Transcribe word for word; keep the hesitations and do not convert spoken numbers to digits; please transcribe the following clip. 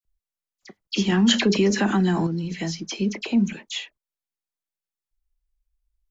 Young studierte an der Universität Cambridge.